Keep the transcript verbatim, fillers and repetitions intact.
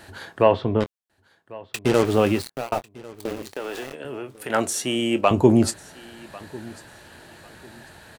Dbal jsem byl rok z hlediska financí, bankovnictví,